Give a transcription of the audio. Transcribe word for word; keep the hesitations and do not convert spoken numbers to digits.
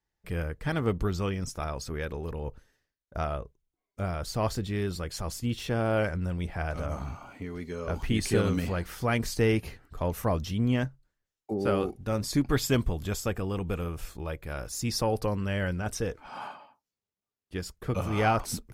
uh, kind of a Brazilian style. So we had a little uh, uh, sausages like salsicha, and then we had um, oh, here we go. a piece of me. like flank steak called fraldinha. Ooh. So done super simple, just like a little bit of like uh, sea salt on there, and that's it. Just cook oh. the outs,